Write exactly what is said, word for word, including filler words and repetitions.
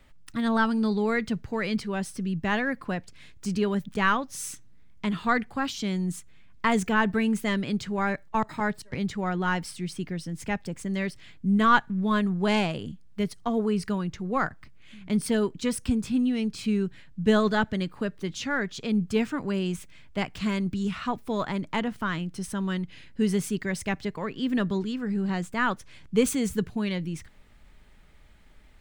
and allowing the Lord to pour into us to be better equipped to deal with doubts and hard questions as God brings them into our, our hearts or into our lives through seekers and skeptics. And there's not one way that's always going to work. And so just continuing to build up and equip the church in different ways that can be helpful and edifying to someone who's a seeker, a skeptic, or even a believer who has doubts. This is the point of these